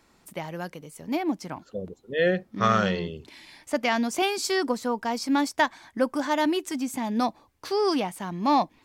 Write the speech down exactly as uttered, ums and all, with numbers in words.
であるわけですよね。もちろんそうですね、うん、はい。さてあの先週ご紹介しました六原光次さんの空也さんも